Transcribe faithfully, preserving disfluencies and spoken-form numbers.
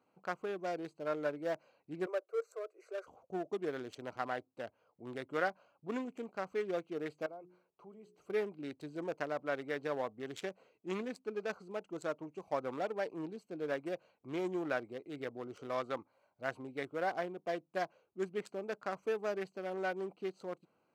kafe va restoranlarga yigirma to'rt soat ishlash huquqi berilishini ham aytdi. Unga ko'ra, buning uchun kafe yoki restoran turist friendly tizimi talablariga javob berishi, ingliz tilida xizmat ko'rsatuvchi xodimlar va ingliz tilidagi menyularga ega bo'lishi lozim. Rasmiyga ko'ra, ayni paytda O'zbekistonda kafe va restoranlarning kech soat